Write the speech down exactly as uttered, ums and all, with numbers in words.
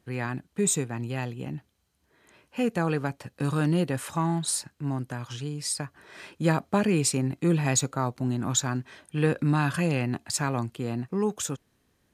historiaan pysyvän jäljen. Heitä olivat René de France Montargissa ja Pariisin ylhäisökaupungin osan Le Marais salonkien luksus.